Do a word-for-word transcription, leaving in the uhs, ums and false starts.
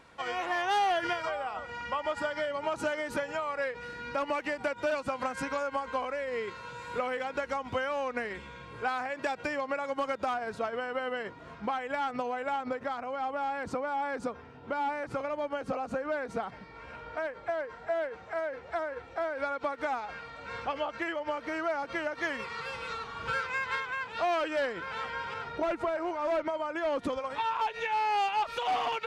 Vamos a seguir, vamos a seguir, señores. Estamos aquí en Teteo, San Francisco de Macorís. Los gigantes campeones. La gente activa, mira cómo que está eso. Ahí, ve, ve, ve. Bailando, bailando el carro. Vea, vea eso, vea eso. Vea eso, grabamos eso, la cerveza. ¡Ey, ey, ey, ey, ey, ey! Dale para acá. Vamos aquí, vamos aquí, ve, aquí, aquí. Oye, ¿cuál fue el jugador más valioso de los gigantes? ¡Año! ¡Ozuna!